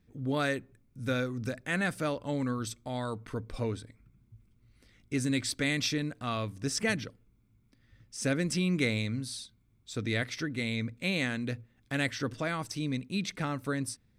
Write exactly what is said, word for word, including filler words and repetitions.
what the the N F L owners are proposing is an expansion of the schedule. seventeen games, so the extra game, and an extra playoff team in each conference